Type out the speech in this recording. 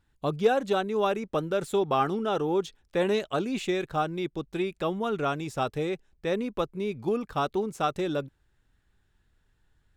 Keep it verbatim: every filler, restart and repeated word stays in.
અગિયાર જાન્યુઆરી પંદરસો બાણુંના રોજ તેણે અલી શેર ખાનની પુત્રી કંવલ રાની સાથે તેની પત્ની ગુલ ખાતુન સાથે લગ્ન